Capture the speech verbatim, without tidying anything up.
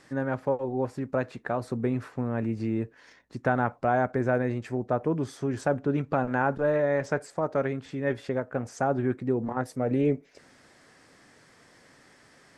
Na minha folga eu gosto de praticar, eu sou bem fã ali de de estar na praia, apesar da gente voltar todo sujo, sabe, todo empanado, é satisfatório a gente, né, chegar cansado, ver o que deu o máximo ali.